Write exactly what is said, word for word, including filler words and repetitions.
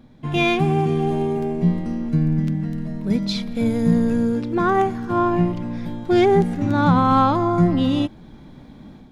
yeah, which filled my heart with longing.